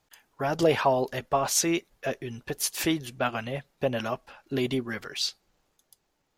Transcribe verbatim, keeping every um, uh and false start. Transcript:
Radley Hall est passé à une petite-fille du baronnet, Penelope, Lady Rivers.